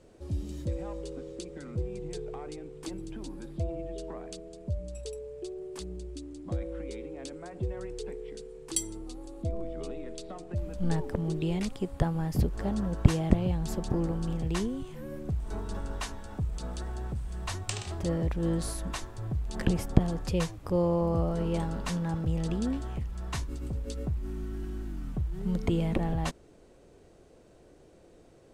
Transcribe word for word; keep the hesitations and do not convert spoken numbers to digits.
It helps the speaker lead his audience into the scene he describes by creating an imaginary picture. Usually it's something that... Nah, kemudian kita masukkan mutiara yang sepuluh mili, terus kristal ceko yang enam mili, mutiara lagi